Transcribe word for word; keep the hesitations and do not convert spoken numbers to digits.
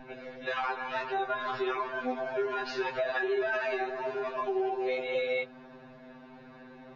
لعلك باخع نفسك ألا يكونوا مؤمنين.